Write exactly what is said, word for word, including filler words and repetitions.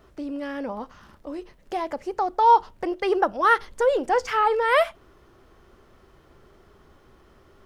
ทีมงานเหรอโอ้ยแกกับพี่โตโต้เป็นทีมแบบว่าเจ้าหญิงเจ้าชายไหม